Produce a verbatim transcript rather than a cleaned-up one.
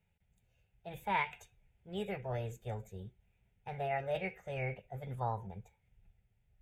In fact, neither boy is guilty, and they are later cleared of involvement.